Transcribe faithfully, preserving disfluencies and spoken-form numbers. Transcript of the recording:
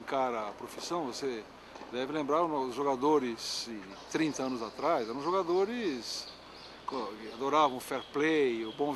encara a profissão, você deve lembrar os jogadores de trinta anos atrás, eram jogadores que adoravam o fair play, o bom